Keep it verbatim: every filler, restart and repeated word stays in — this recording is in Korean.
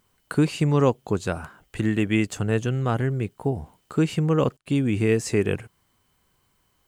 그 힘을 얻고자 빌립이 전해준 말을 믿고 그 힘을 얻기 위해 세례를